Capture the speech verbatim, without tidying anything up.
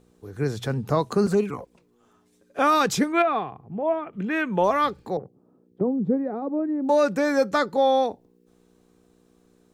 왜 그래서 전 더 큰 소리로 야 친구야 뭐 니 뭐라고 정철이 아버님 뭐 됐다고